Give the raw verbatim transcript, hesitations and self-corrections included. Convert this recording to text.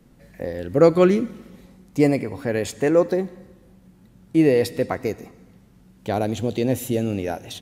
El brócoli tiene que coger este lote y de este paquete, que ahora mismo tiene cien unidades.